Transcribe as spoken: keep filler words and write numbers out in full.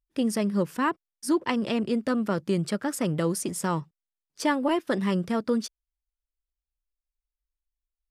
kinh doanh hợp pháp, giúp anh em yên tâm vào tiền cho các sảnh đấu xịn sò. Trang web vận hành theo tôn